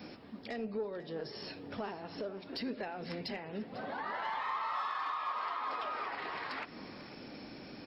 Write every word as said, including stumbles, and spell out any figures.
and gorgeous class of two thousand ten.